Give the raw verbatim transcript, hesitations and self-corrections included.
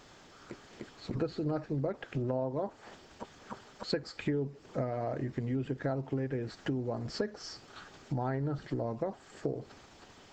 So this is nothing but log of six cube. Uh, you can use your calculator, is two hundred sixteen minus log of four.